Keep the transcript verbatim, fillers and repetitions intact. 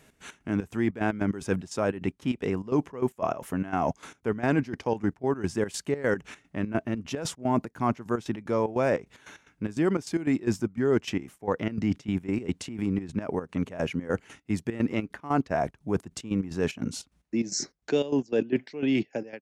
and the three band members have decided to keep a low profile for now. Their manager told reporters they're scared and, and just want the controversy to go away. Nazir Masoodi is the bureau chief for N D T V, a T V news network in Kashmir. He's been in contact with the teen musicians. These girls were literally, they had